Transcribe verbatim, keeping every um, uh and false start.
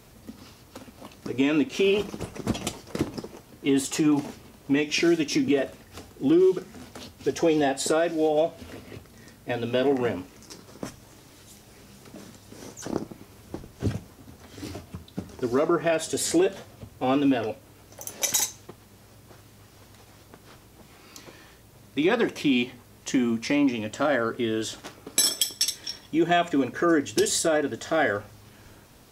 Again, the key is to make sure that you get lube between that side wall and the metal rim. The rubber has to slip on the metal. The other key to changing a tire is you have to encourage this side of the tire